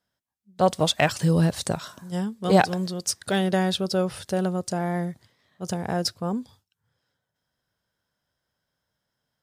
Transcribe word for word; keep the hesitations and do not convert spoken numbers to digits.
Dat was echt heel heftig. Ja, want, ja. want wat kan je daar eens wat over vertellen wat daar, wat daar uitkwam?